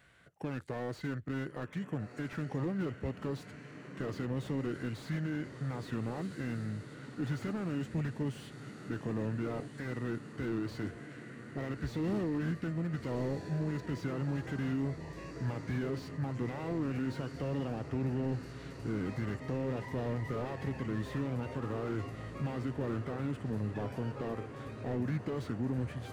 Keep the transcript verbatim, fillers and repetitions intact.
conectada siempre aquí con Hecho en Colombia, el podcast que hacemos sobre el cine nacional en el Sistema de Medios Públicos de Colombia, R T V C. Para el episodio de hoy tengo un invitado muy especial, muy querido, Matías Maldonado. Él es actor, dramaturgo, eh, director, ha actuado en teatro, televisión, una carrera de más de cuarenta años, como nos va a contar ahorita. Seguro muchos